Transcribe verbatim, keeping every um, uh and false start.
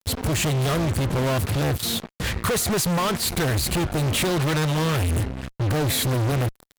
pushing young people off cliffs. Christmas monsters keeping children in line. Ghostly women